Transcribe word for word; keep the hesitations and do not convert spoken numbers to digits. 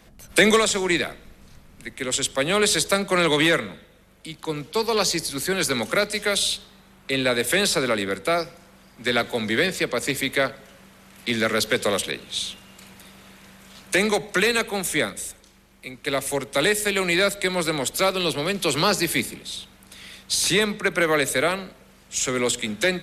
Tengo la seguridad de que los españoles están con el gobierno y con todas las instituciones democráticas en la defensa de la libertad, de la convivencia pacífica y del respeto a las leyes. Tengo plena confianza en que la fortaleza y la unidad que hemos demostrado en los momentos más difíciles siempre prevalecerán sobre los que intentan